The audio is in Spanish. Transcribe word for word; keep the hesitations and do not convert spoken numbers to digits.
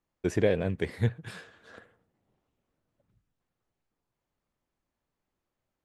decir adelante.